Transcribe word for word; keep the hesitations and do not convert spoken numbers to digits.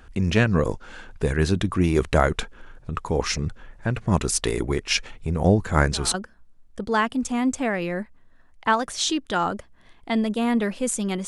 In general, there is a degree of doubt and caution and modesty which, in all kinds of... The black and tan terrier, Alex sheepdog, and the gander hissing at his